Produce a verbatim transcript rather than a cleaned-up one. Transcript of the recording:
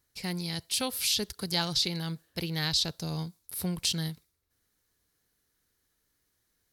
dýchania, čo všetko ďalšie nám prináša to funkčné.